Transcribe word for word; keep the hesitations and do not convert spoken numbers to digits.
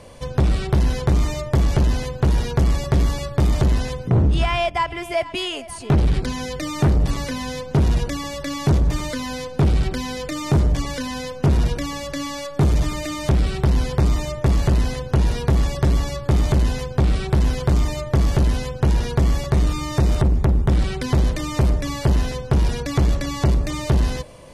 E aí, W Z Beat?